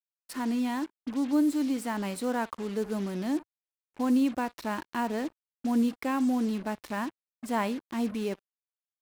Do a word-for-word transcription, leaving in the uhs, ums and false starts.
सानैया गुबुन जुलि जानाय जराखौ लोगो मोनो, भनि बाथ्रा आरो मनिका म'नि बाथ्रा, जाय आइ भि एफ।